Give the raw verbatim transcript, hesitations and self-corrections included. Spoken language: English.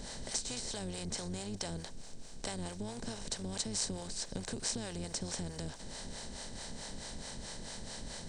Stew slowly until nearly done. Then add one cup of tomato sauce and cook slowly until tender.